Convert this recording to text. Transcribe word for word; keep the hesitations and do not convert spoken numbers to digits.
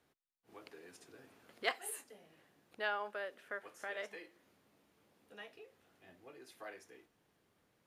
What day is today? Yes. Wednesday. No, but for What's Friday. What's today's date? The nineteenth. And what is Friday's date?